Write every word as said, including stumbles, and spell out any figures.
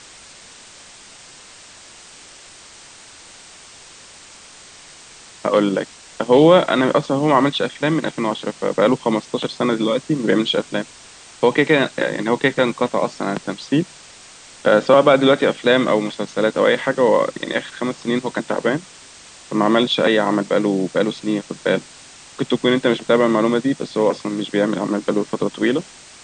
هقول لك. هو انا اصلا هو ما عملش افلام من ألفين وعشرة، فبقاله خمستاشر سنه دلوقتي ما بيعملش افلام. هو كده كده يعني، هو كده كده انقطع اصلا عن التمثيل. آه، سواء بقى دلوقتي افلام او مسلسلات او اي حاجه. هو يعني اخر خمس سنين هو كان تعبان، فما عملش اي عمل بقاله بقاله سنين. خد بالك، ممكن تكون انت مش متابع المعلومه دي، بس هو اصلا مش بيعمل اعمال بقاله فتره طويله.